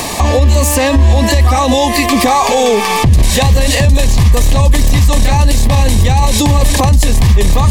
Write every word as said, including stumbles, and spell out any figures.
Und das Sam und der K M O kriegt ein K O. Ja, dein Image, das glaub ich dir so gar nicht, Mann. Ja, du hast Punches im Wach